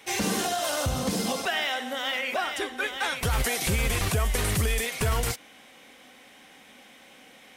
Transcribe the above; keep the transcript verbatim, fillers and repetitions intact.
A bad night. Drop it, hit it, dump it, split it, don't